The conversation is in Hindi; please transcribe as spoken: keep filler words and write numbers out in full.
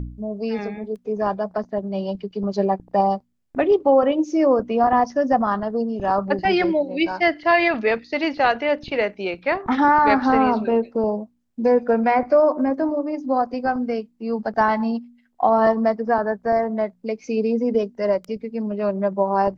मूवीज हम्म। मुझे इतनी ज्यादा पसंद नहीं है, क्योंकि मुझे लगता है बड़ी बोरिंग सी होती है, और आजकल जमाना भी नहीं रहा अच्छा, मूवी ये देखने मूवी का। से अच्छा ये वेब सीरीज ज्यादा अच्छी रहती है क्या? हाँ वेब सीरीज हाँ, में भी। बिल्कुल बिल्कुल। मैं तो मैं तो मूवीज बहुत ही कम देखती हूँ, पता नहीं। और मैं तो ज्यादातर नेटफ्लिक्स सीरीज ही देखते रहती हूँ, क्योंकि मुझे उनमें बहुत